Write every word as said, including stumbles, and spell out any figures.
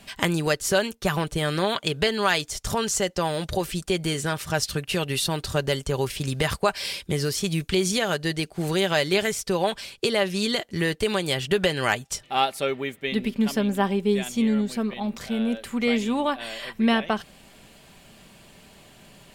Annie Watson, quarante et un ans, et Ben Wright, trente-sept ans, ont profité des infrastructures du centre d'haltérophilie berquois, mais aussi du plaisir de découvrir les restaurants et la ville. Le témoignage de Ben Wright. Depuis que nous sommes arrivés ici, nous nous sommes entraînés tous les jours, mais à part